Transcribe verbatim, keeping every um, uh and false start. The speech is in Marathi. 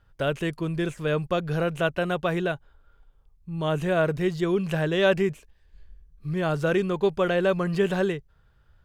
आत्ताच एक उंदीर स्वयंपाकघरात जाताना पाहिला. माझे अर्धे जेवून झालेय आधीच. मी आजारी नको पडायला म्हणजे झाले.